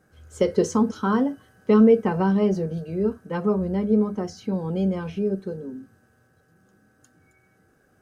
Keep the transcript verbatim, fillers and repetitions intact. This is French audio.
Cette centrale permet à Varèse-Ligure d'avoir une alimentation en énergie autonome.